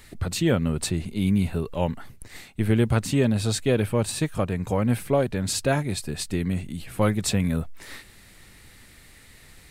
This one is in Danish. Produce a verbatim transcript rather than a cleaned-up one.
partier nået til enighed om. Ifølge partierne så sker det for at sikre den grønne fløj den stærkeste stemme i Folketinget.